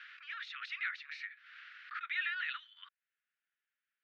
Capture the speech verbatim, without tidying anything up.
你要小心点行事，可别连累了我。